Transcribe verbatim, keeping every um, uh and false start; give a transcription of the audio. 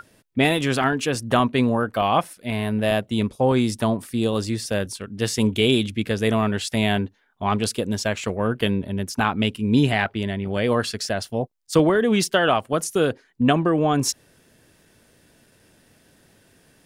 managers aren't just dumping work off, and that the employees don't feel, as you said, sort of disengaged because they don't understand, well, I'm just getting this extra work and, and it's not making me happy in any way or successful. So where do we start off? What's the number one